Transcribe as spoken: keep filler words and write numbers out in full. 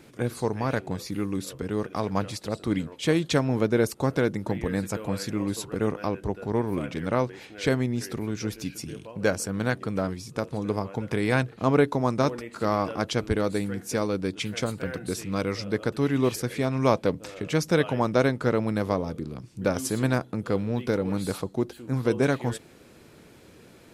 reformarea Consiliului Superior al Magistraturii. Și aici am în vedere scoaterea din componența Consiliului Superior al Procurorului General și a Ministrului Justiției. De asemenea, când am vizitat Moldova acum trei ani, am recomandat ca acea perioadă inițială de cinci ani pentru desemnarea judecătorilor să fie anulată și această recomandare încă rămâne valabilă. De asemenea, încă multe rămân de făcut în vederea